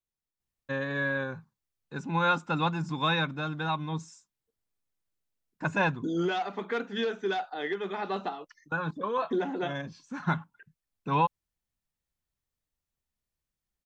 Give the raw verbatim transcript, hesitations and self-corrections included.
آه... اسمه ايه يا اسطى الواد الصغير ده اللي بيلعب نص؟ كاسادو. لا فكرت فيه بس لا، اجيب لك واحد اصعب. ده مش هو؟ لا لا. ماشي صح. طب هو